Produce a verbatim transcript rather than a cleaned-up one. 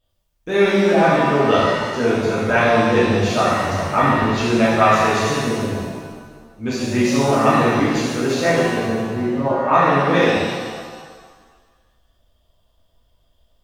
There you have to build up to, to back in and shot. I'm going to put you in that process. Mister Diesel, I'm going to reach for the championship. I'm going to win.